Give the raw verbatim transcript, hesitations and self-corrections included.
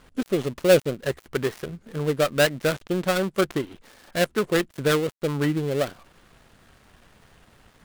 This was a pleasant expedition, and we got back just in time for tea, after which there was some reading aloud.